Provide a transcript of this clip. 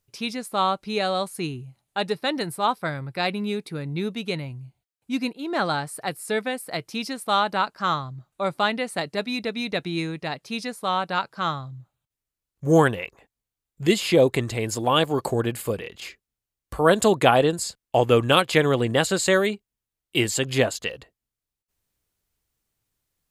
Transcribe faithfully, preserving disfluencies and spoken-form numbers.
Tejas Law P L L C, a defendant's law firm guiding you to a new beginning. You can email us at service at tejas law dot com or find us at w w w dot tejas law dot com. Warning: this show contains live recorded footage. Parental guidance, although not generally necessary, is suggested.